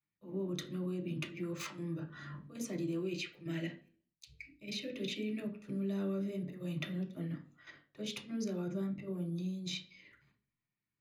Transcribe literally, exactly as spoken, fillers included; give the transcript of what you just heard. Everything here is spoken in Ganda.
oba obutono bw'ebintu by'ofumba, weesalirewo ekikumala. Ekyoto kirina okutunula awava empewo entonotono, tokitunuuza wava mpewo nnyingi.